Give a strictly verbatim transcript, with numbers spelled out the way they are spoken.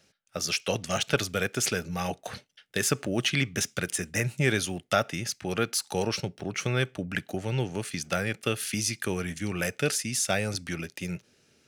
А защо два ще разберете след малко. Те са получили безпрецедентни резултати според скорошно проучване, публикувано в изданията Physical Review Letters и Science Bulletin.